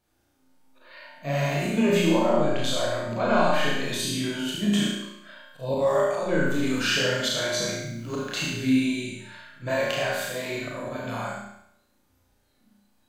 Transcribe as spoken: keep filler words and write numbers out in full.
And even if you are a web designer, one option is to use YouTube or other video sharing sites like Blip T V, MetaCafe, or whatnot.